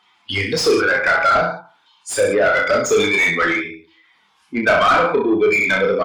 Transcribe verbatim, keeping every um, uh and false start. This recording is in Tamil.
என்ன சொல்கிற தாத்தா? சரியாகத்தான் சொல்கிறேன் வழி. இந்த மாரப்ப பூபதி நமது